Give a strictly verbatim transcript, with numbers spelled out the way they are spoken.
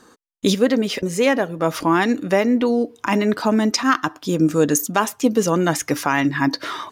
Ich würde mich sehr darüber freuen, wenn du einen Kommentar abgeben würdest, was dir besonders gefallen hat